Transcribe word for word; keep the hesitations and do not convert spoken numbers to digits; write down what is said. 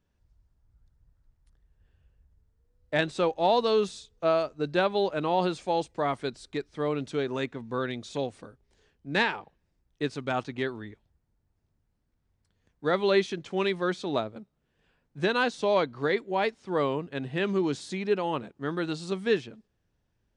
And so all those, uh, the devil and all his false prophets get thrown into a lake of burning sulfur. Now, it's about to get real. Revelation twenty, verse eleven. Then I saw a great white throne and him who was seated on it. Remember, this is a vision.